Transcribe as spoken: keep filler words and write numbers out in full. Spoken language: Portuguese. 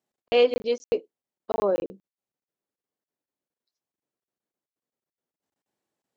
Ele disse oi.